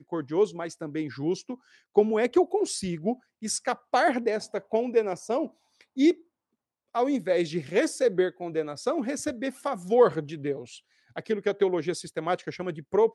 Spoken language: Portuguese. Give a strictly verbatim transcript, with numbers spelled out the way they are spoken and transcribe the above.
misericordioso, mas também justo. Como é que eu consigo escapar desta condenação e, ao invés de receber condenação, receber favor de Deus? Aquilo que a teologia sistemática chama de